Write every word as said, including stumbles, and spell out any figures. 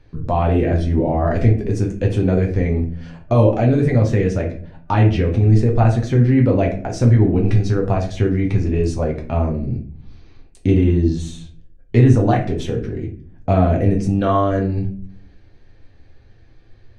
body as you are. I think it's a, it's another thing. Oh, another thing I'll say is like, I jokingly say plastic surgery, but like some people wouldn't consider it plastic surgery because it is like, um, it is, it is elective surgery, uh, and it's non,